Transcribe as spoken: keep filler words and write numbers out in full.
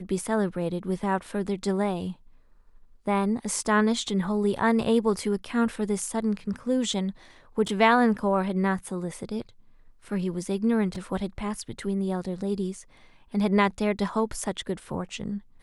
be celebrated without further delay. Then, astonished and wholly unable to account for this sudden conclusion, which Valancourt had not solicited, for he was ignorant of what had passed between the elder ladies, and had not dared to hope such good fortune,